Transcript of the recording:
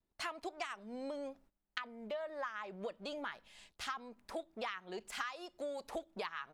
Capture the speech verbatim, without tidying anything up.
ทำทุกอย่างมึง underline wording ใหม่ทำทุกอย่างหรือใช้กูทุกอย่าง